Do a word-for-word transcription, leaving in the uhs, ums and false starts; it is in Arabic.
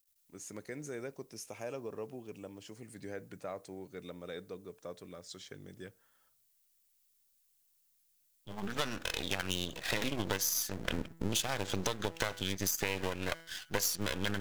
بس مكان زي ده كنت استحالة اجربه غير لما اشوف الفيديوهات بتاعته، غير لما الاقي الضجة بتاعته اللي على السوشيال ميديا. هو بيفضل يعني حلو، بس م- مش عارف الضجة بتاعته دي تستاهل ولا لأ. بس ما ما انا